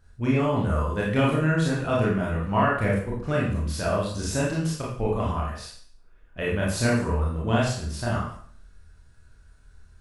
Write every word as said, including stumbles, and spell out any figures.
We all know that governors and other men of mark have proclaimed themselves descendants of Pocahontas. I have met several in the West and South.